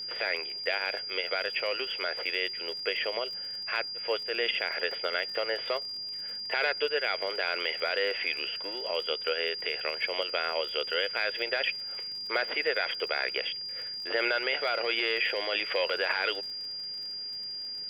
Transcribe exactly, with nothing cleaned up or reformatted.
سنگین در محور چالوس مسیر جنوب به شمال حد فاصله شهرستانک تا نسا، تردد روان در محور فیروزکوه، آزادراه تهران شمال و آزادراه قزوین دشت مسیر رفت و برگشت. ضمناً محورهای شمالی فاقد هر